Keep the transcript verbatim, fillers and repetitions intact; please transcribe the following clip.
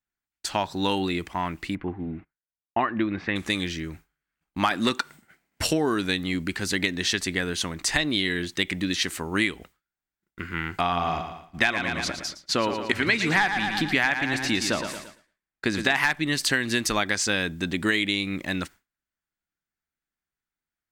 talk lowly upon people who aren't doing the same thing as you, might look poorer than you because they're getting this shit together. So in ten years, they could do this shit for real. Mm-hmm. Uh, that don't make no sense. So if it makes you happy, keep your happiness to yourself. Because if that happiness turns into, like I said, the degrading and the